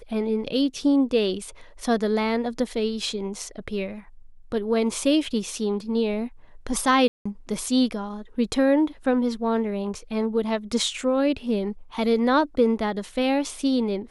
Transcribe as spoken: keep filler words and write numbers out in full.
and in eighteen days saw the land of the Phaeacians appear. But when safety seemed near, Poseidon, the sea god, returned from his wanderings and would have destroyed him had it not been that a fair sea nymph